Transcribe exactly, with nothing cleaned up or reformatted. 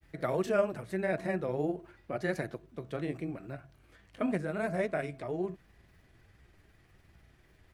九章頭先咧聽到或者一齊讀讀咗呢段經文啦。咁其實咧喺第九